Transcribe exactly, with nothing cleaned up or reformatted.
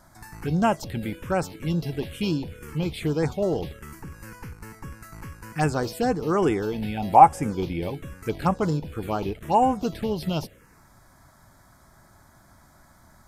The nuts can be pressed into the key to make sure they hold. As I said earlier in the unboxing video, the company provided all of the tools necessary